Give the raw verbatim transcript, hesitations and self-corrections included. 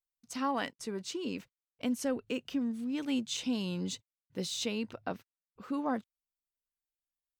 talent to achieve. And so it can really change the shape of who our